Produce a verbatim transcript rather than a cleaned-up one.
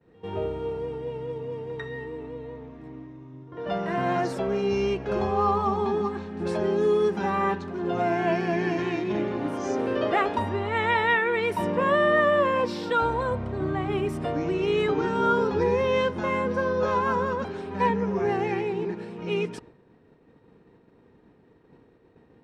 As we go to that place, that very special place, we will live and love and reign eternally.